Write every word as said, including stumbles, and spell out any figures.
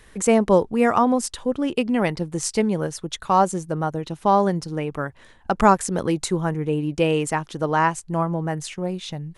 Example, we are almost totally ignorant of the stimulus which causes the mother to fall into labor approximately two hundred eighty days after the last normal menstruation.